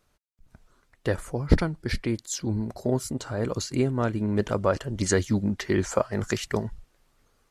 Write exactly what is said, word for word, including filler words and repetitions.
Der Vorstand besteht zum großen Teil aus ehemaligen Mitarbeitern dieser Jugendhilfeeinrichtung.